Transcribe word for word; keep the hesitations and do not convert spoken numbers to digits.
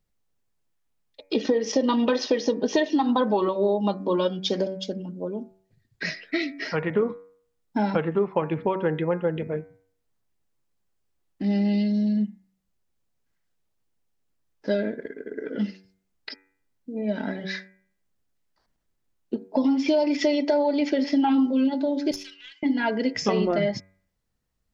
ये फिर से नंबर्स, फिर से सिर्फ नंबर बोलो, वो मत बोलो, अनुच्छेद अनुच्छेद मत बोलो। थर्टी टू हाँ। Thirty two forty four twenty one twenty five. यार कौन सी वाली संहिता बोली, फिर से नाम बोलना तो उसके समान है, नागरिक संहिता है।